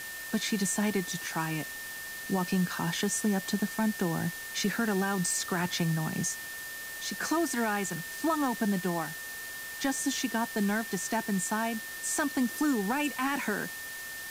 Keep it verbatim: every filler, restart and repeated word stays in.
but she decided to try it. Walking cautiously up to the front door, she heard a loud scratching noise. She closed her eyes and flung open the door. Just as she got the nerve to step inside, something flew right at her.